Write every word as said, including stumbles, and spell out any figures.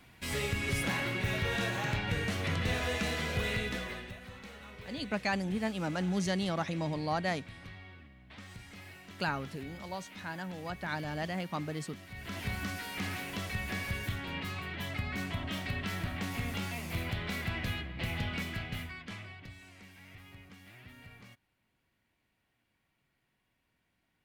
อันนี้อีกประการหนึ่งที่ท่านอิหม่ามอัลมุซานีเราะฮิมะฮุลลอฮ์ได้กล่าวถึงอัลลอฮ์ซุบฮานะฮูวะตะอาลาและได้ให้ความบริสุทธิ์